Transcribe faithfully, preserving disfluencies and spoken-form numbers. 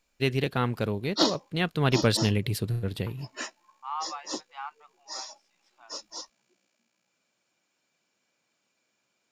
धीरे धीरे काम करोगे तो अपने आप तुम्हारी पर्सनैलिटी सुधर जाएगी। हाँ भाई मैं ध्यान रखूंगा इस चीज का।